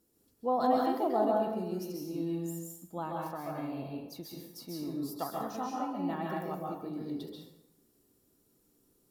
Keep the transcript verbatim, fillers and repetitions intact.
Well, and I think a lot of people used to use Black Friday to to start their shopping, and now I think a lot of people use it